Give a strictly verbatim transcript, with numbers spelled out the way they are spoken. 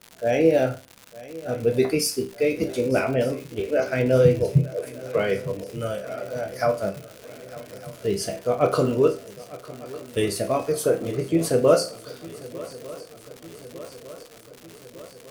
cái uh, cái uh, bởi vì cái cái cái triển lãm này nó diễn ra hai nơi, một ở Brave và một nơi ở uh, Carlton, thì sẽ có ở Collingwood, thì sẽ có cái những cái chuyến xe bus